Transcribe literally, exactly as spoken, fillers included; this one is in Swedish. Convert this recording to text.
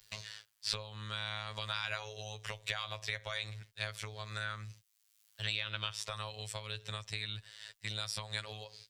som eh, var nära att plocka alla tre poäng eh, från eh, regerande mästarna och favoriterna till, till den här säsongen. Och